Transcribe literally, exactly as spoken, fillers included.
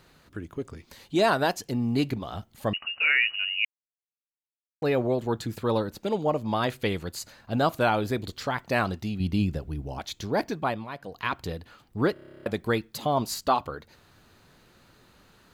pretty quickly. Yeah, that's Enigma from a World War Two thriller. It's been one of my favorites, enough that I was able to track down a D V D that we watched. Directed by Michael Apted, written by the great Tom Stoppard.